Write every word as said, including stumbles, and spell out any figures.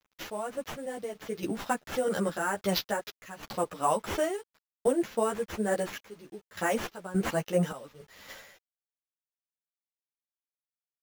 Vorsitzender der C D U-Fraktion im Rat der Stadt Castrop-Rauxel und Vorsitzender des C D U-Kreisverbands Recklinghausen.